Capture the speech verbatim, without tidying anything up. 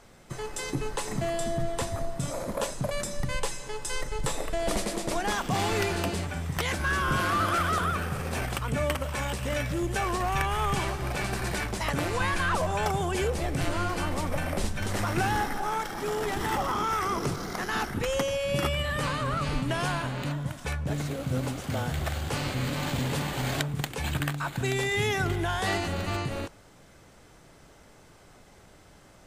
When I hold you in my arms, I know that I can't do no wrong. And when I hold you in my arms, my love won't do you no harm. And I feel nice, that sugar spice. I feel nice.